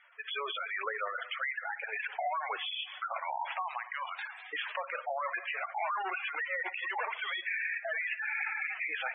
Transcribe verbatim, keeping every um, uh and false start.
It suicide. He laid on a train track and his arm was cut off. Oh my God. His fucking arm, his arm was, man, he came up to me and he's, he's like,